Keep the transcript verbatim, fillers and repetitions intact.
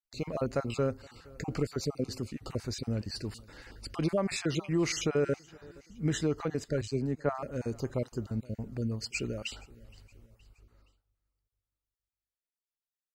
ale także półprofesjonalistów i profesjonalistów. Spodziewamy się, że już myślę koniec października te karty będą, będą w sprzedaży.